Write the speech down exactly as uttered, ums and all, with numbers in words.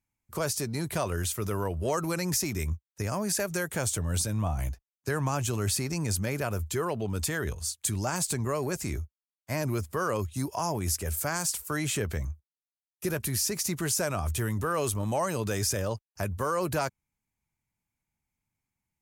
Quest new colors for their award-winning seating. They always have their customers in mind. Their modular seating is made out of durable materials to last and grow with you. And with Burrow, you always get fast, free shipping. Get up to sixty percent off during Burrow's Memorial Day sale at burrow dot com.